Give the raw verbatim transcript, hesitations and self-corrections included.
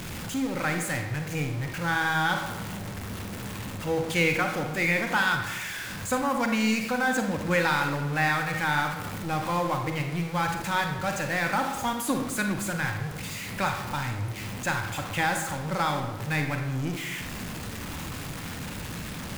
ที่ไร้แสงนั่นเองนะครับโอเคครับผมแต่ยังไงก็ตามสำหรับวันนี้ก็น่าจะหมดเวลาลงแล้วนะครับแล้วก็หวังเป็นอย่างยิ่งว่าทุกท่านก็จะได้รับความสุขสนุกสนานกลับไปจากพอดแคสต์ของเราในวันนี้